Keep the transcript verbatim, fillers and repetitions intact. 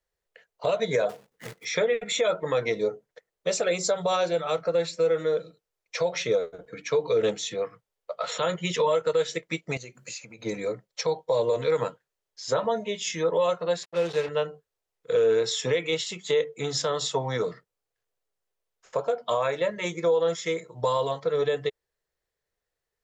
Habil ya, şöyle bir şey aklıma geliyor. Mesela insan bazen arkadaşlarını çok şey yapıyor, çok önemsiyor. Sanki hiç o arkadaşlık bitmeyecekmiş gibi geliyor. Çok bağlanıyor ama zaman geçiyor, o arkadaşlar üzerinden e, süre geçtikçe insan soğuyor. Fakat ailenle ilgili olan şey bağlantın öyle